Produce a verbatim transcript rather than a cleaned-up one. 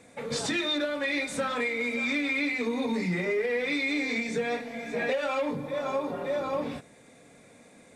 Still me sunny, ooh, yeah, easy.